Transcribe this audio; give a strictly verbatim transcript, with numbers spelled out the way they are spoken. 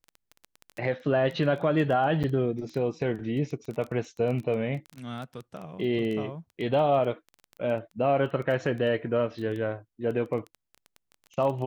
reflete na qualidade do, do seu serviço que você tá prestando também. Ah, total, e, total. E da hora. É, da hora trocar essa ideia aqui, nossa, já, já, já deu pra... Salvou